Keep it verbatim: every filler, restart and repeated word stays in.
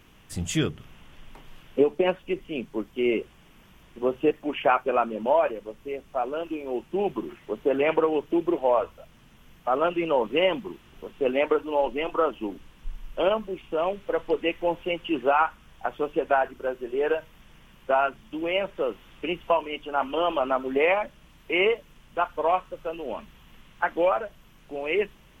sentido? Eu penso que sim, porque se você puxar pela memória, você falando em outubro, você lembra o outubro rosa. Falando em novembro, você lembra do novembro azul. Ambos são para poder conscientizar a sociedade brasileira das doenças, principalmente na mama, na mulher, e da próstata no homem. Agora, com esse